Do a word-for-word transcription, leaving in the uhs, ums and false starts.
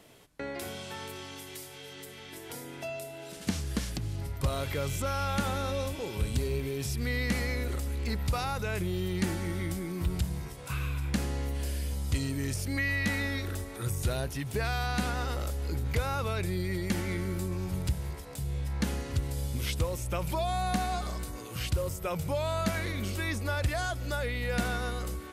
Показал ей весь мир и подарил, и весь мир за тебя говорил. Что с того, что с тобой жизнь нарядная,